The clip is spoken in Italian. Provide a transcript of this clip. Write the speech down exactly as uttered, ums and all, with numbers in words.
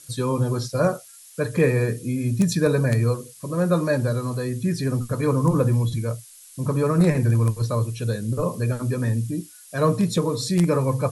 questa, perché i tizi delle major fondamentalmente erano dei tizi che non capivano nulla di musica, non capivano niente di quello che stava succedendo, dei cambiamenti. Era un tizio col sigaro, col